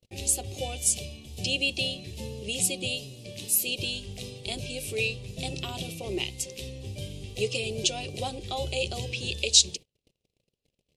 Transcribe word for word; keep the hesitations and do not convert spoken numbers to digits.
supports D V D, V C D, C D, M P three, and other formats. You can enjoy ten eighty p H D